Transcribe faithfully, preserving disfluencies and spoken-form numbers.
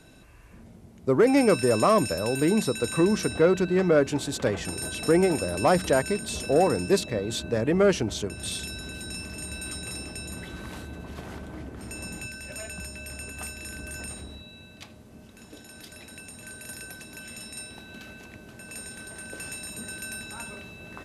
The ringing of the alarm bell means that the crew should go to the emergency stations, bringing their life jackets, or in this case, their immersion suits.